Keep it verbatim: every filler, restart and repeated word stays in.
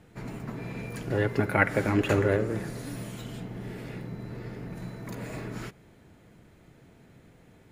अरे अपना काट का काम चल रहा है भाई।